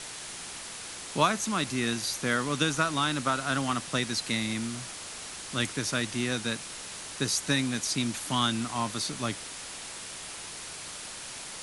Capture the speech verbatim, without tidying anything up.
Well, I had some ideas there. Well, there's that line about I don't want to play this game. Like this idea that this thing that seemed fun, all of a sudden, like